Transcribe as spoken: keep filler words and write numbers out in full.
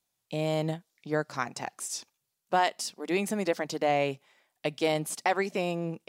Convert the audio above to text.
in your context. But we're doing something different today. Against everything